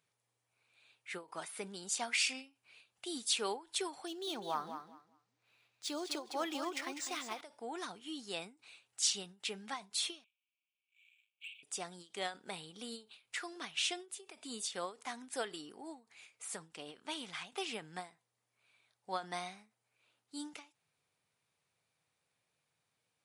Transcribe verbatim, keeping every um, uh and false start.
如果森林消失，地球就会灭亡。九九国流传下来的古老寓言千真万确，将一个美丽、充满生机的地球当作礼物送给未来的人们。我们应该